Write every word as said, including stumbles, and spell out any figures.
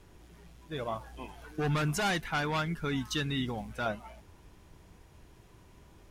这个吧？嗯。我们在台湾可以建立一个网站，